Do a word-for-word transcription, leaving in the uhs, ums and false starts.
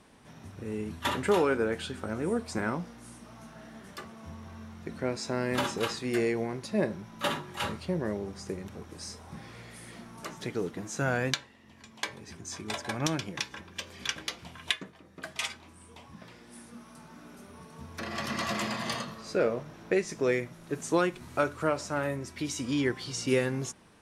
a controller that actually finally works now. The CrossSigns S V A one ten. The camera will stay in focus. Let's take a look inside. You guys can see what's going on here. So basically, it's like a CrossSigns P C E or P C N's